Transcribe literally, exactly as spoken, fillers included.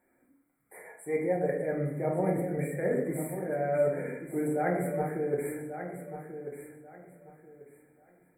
Sehr gerne. Ähm, ja, moin, ich bin Michel. Ich äh, würde sagen, ich mache, sagen, ich mache, sagen, ich mache.